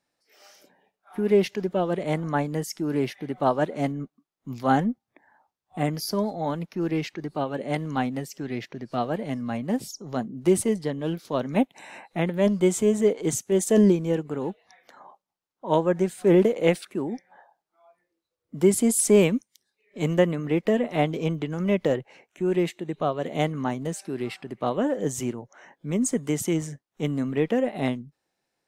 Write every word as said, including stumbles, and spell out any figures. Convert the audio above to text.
q raised to the power n minus q raised to the power n one, and so on, q raised to the power n minus q raised to the power n minus one. This is general format, and when this is a special linear group over the field F Q, this is same in the numerator, and in denominator q raised to the power n minus q raised to the power zero, means this is in numerator and